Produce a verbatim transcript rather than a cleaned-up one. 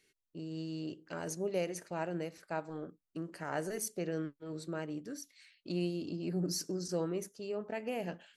E as mulheres, claro, né, ficavam em casa esperando os maridos e, e os, os homens que iam para a guerra.